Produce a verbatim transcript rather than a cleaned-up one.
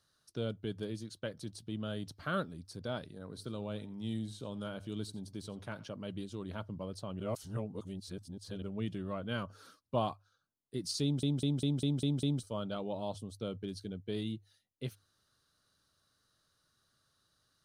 third bid that is expected to be made apparently today. You know, we're still awaiting news on that. If you're listening to this on catch up, maybe it's already happened by the time you're than we do right now. But it seems, seems, seems, seems, seems, seems, seems to find out what Arsenal's third bid is going to be. If